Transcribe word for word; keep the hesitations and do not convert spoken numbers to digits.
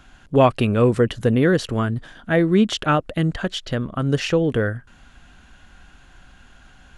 Walking over to the nearest one, I reached up and touched him on the shoulder.